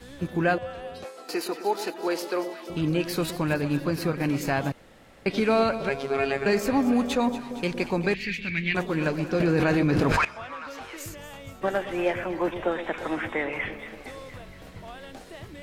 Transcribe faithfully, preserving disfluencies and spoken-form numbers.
vinculado al proceso por secuestro y nexos con la delincuencia organizada. Regidora, regidora, le agradecemos mucho el que converse esta mañana con el auditorio de Radio Metrópoli. Buenos días, un gusto estar con ustedes.